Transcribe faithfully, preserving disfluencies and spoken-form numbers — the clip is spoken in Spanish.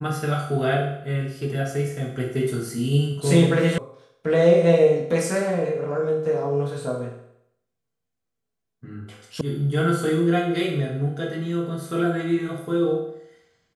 más se va a jugar el G T A seis en PlayStation Sí, cinco? PlayStation. Play, eh, P C realmente aún no se sabe. Mm. Yo, yo no soy un gran gamer, nunca he tenido consolas de videojuegos,